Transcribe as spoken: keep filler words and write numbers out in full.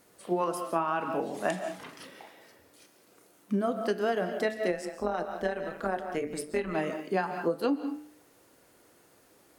skolas pārbūve. Nu, tad varam ķerties klāt darba kārtības pirmai. Jā, lūdzu.